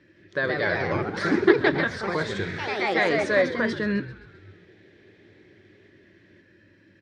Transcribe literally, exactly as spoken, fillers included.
There we there go. go. Next question. Okay, so question